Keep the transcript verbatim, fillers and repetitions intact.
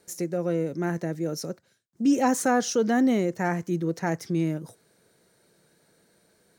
هستید آقای مهدوی آزاد. بی اثر شدن تهدید و تطمیع